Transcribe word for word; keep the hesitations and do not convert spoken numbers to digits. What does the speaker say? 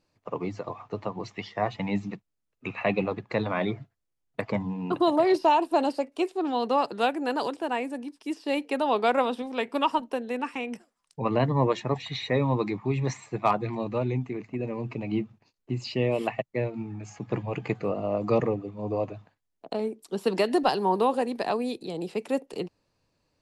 ترابيزة أو حاططها في وسط الشاشة عشان يثبت الحاجة اللي هو بيتكلم عليها، لكن والله مش عارفة، أنا شكيت في الموضوع لدرجة إن أنا قُلت أنا عايزة أجيب كيس شاي كده وأجرّب أشوف لا يكونوا حاطّين لنا حاجة. والله أنا ما باشربش الشاي وما باجيبهوش، بس بعد الموضوع اللي أنتِ قُلتيه ده أنا ممكن أجيب كيس شاي والّا حاجة من السوبر ماركت وأجرّب الموضوع ده. أي بس بجد بقى الموضوع غريب أوي، يعني فكرة